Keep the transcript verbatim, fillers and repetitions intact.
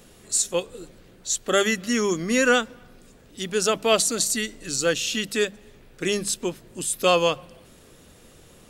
справедливого мира и безопасности и защите принципов устава